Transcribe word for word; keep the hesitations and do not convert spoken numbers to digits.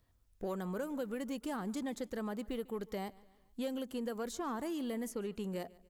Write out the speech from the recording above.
போன முறை உங்க விடுதிக்கு அஞ்சு நட்சத்திர மதிப்பீடு கொடுத்தேன். எங்களுக்கு இந்த வருஷம் அறை இல்லைன்னு சொல்லிட்டீங்க.